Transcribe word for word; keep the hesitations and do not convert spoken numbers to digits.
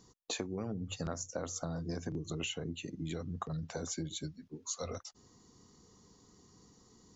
چگونه ممکن است در سندیت گزارش‌هایی که ایجاد می‌کنید تأثیر جدی بگذارد؟